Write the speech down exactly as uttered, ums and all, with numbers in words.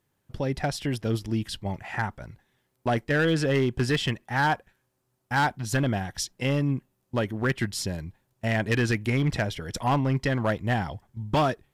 playtesters, those leaks won't happen. Like, there is a position at at ZeniMax in like Richardson, and it is a game tester. It's on LinkedIn right now, but